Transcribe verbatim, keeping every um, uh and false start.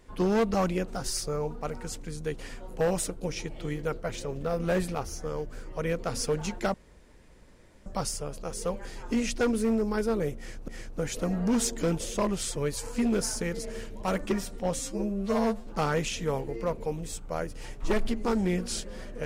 toda a orientação para que os presidentes possam constituir na questão da legislação, orientação de capacitação, e estamos indo mais além. Nós estamos buscando soluções financeiras para que eles possam dotar este órgão, o PROCON municipais, de equipamentos